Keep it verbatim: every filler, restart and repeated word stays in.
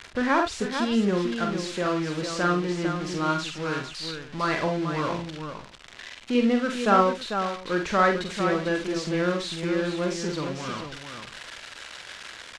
Perhaps the keynote of his failure was sounded in his last words, "My own world." He had never felt or tried to feel that this narrow sphere was his own world.